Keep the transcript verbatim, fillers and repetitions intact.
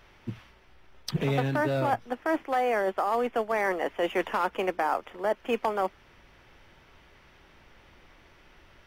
Well, and, the, first uh, the first layer is always awareness, as you're talking about, to let people know.